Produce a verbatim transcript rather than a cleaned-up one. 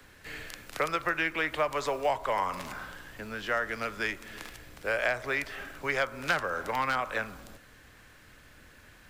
From the Purdue Glee Club as a walk-on, in the jargon of the uh, athlete, we have never gone out and